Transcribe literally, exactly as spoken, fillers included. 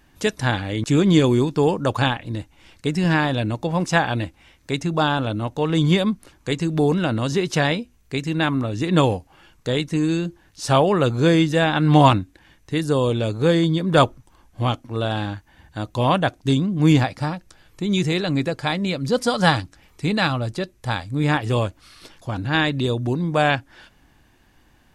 chất thải chứa nhiều yếu tố độc hại này. Cái thứ hai là nó có phóng xạ này. Cái thứ ba là nó có lây nhiễm. Cái thứ bốn là nó dễ cháy. Cái thứ năm là dễ nổ. Cái thứ sáu là gây ra ăn mòn. Thế rồi là gây nhiễm độc hoặc là à, có đặc tính nguy hại khác. Thế như thế là người ta khái niệm rất rõ ràng thế nào là chất thải nguy hại rồi. Khoản hai điều bốn mươi ba